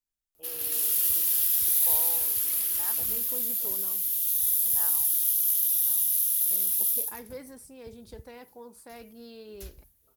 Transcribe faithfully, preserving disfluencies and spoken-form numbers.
é, de colo, nada. Nem cogitou, não? Não, não. É, porque às vezes assim a gente até consegue